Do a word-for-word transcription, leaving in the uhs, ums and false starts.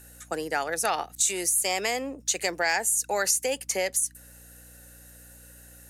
twenty dollars off. Choose salmon, chicken breasts, or steak tips